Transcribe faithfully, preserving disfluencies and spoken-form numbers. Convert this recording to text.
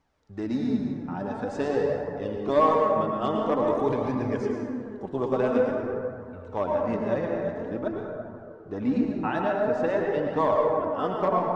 دليل على فساد إنكار من أنكر دخول الجن الجسد. القرطبي قال هذا كده، قال هذه الآية آية الربا دليل على فساد إنكار من أنكر